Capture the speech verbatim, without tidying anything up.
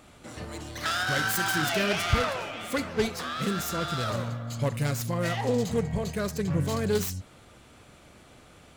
Great sixties dance, punk, freak beat, and psychedelic. Podcasts via all good podcasting providers.